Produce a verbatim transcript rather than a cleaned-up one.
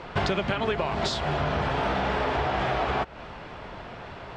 to the penalty box.